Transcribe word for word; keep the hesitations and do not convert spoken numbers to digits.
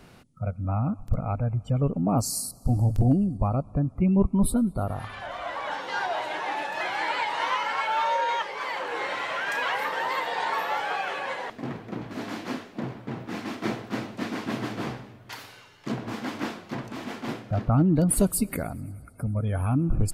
Karena berada di jalur emas penghubung barat dan timur Nusantara. Datang dan saksikan kemeriahan festival